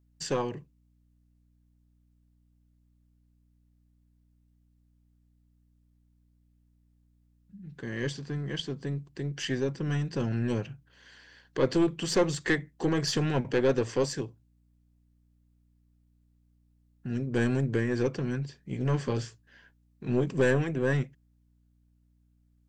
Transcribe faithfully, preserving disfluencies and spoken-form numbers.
dinossauro Ok, esta tenho, esta tenho, tenho que pesquisar também então, melhor. Pá, tu, tu sabes o que é- como é que se chama uma pegada fóssil? Muito bem, muito bem, exatamente. E não faço. Muito bem, muito bem.